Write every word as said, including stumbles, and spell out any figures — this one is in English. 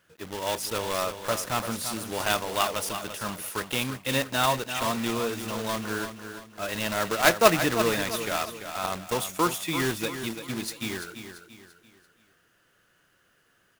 It will also, uh, press conferences will have a lot less of the term fricking in it now that Sean Nua is no longer uh, in Ann Arbor. I thought he did a really nice job. Um, those first two years that he, he was here,